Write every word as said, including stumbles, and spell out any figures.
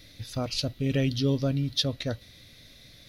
e far sapere ai giovani ciò che accade.